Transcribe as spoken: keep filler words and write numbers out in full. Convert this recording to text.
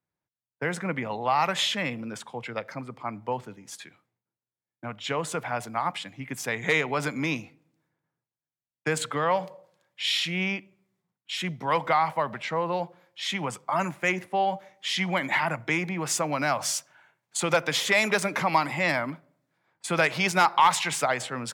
There's going to be a lot of shame in this culture that comes upon both of these two. Now, Joseph has an option. He could say, hey, it wasn't me. This girl, she, she broke off our betrothal. She was unfaithful. She went and had a baby with someone else. So that the shame doesn't come on him, so that he's not ostracized from his